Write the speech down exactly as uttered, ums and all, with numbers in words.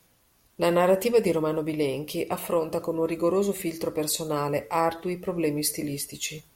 La narrativa di Romano Bilenchi affronta con un rigoroso filtro personale ardui problemi stilistici.